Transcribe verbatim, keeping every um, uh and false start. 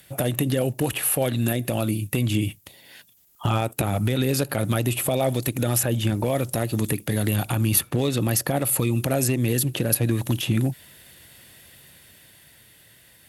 tá, entendi. É o portfólio, né? Então, ali, entendi. Ah, tá. Beleza, cara. Mas deixa eu te falar, eu vou ter que dar uma saidinha agora, tá? Que eu vou ter que pegar ali a, a minha esposa. Mas, cara, foi um prazer mesmo tirar essa dúvida contigo.